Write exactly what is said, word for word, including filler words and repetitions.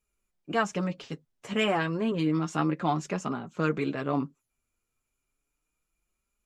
ganska mycket träning i en massa amerikanska sådana förebilder om